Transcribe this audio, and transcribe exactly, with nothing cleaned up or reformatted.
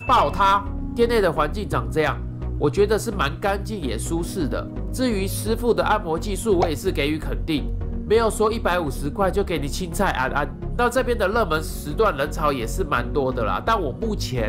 爆它。店内的环境长这样，我觉得是蛮干净也舒适的。至于师傅的按摩技术，我也是给予肯定，没有说一百五十块就给你青菜安安。那这边的热门时段人潮也是蛮多的啦，但我目前